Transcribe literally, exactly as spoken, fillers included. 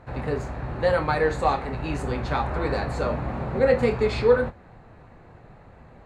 because then a miter saw can easily chop through that. So we're going to take this shorter